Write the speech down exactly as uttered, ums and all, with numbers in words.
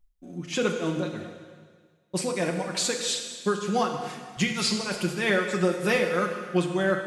who should have known better. Let's look at it. Mark six, verse one. Jesus left there, so the there was where